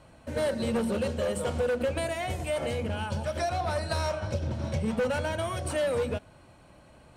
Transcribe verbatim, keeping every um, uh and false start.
Lindo solita está, pero que merengue negra. Yo quiero bailar y toda la noche oiga.